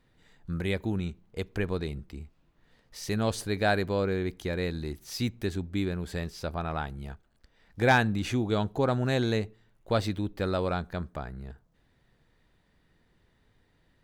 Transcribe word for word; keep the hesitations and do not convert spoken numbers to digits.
mbriacuni e prepotenti. Se nostre care povere vecchiarelle zitte subivano senza fanalagna, grandi, ciughe o ancora monelle, quasi tutte a lavorare in campagna.